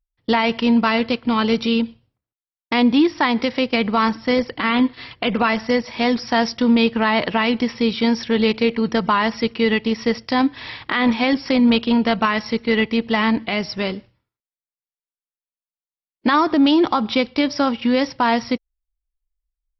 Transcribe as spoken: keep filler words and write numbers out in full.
like in biotechnology. And these scientific advances and advices helps us to make right, right decisions related to the biosecurity system and helps in making the biosecurity plan as well. Now the main objectives of U S biosecurity